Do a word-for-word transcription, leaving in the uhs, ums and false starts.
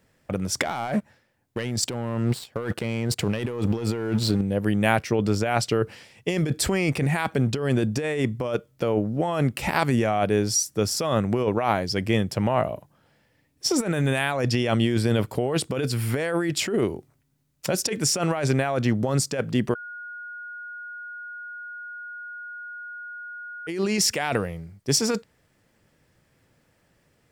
in the sky, rainstorms, hurricanes, tornadoes, blizzards, and every natural disaster in between can happen during the day, but the one caveat is the sun will rise again tomorrow. This isn't an analogy I'm using, of course, but it's very true. Let's take the sunrise analogy one step deeper. Daily scattering. This is a